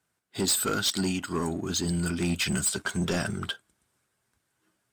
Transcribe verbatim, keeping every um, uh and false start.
His first lead role was in The Legion of the Condemned.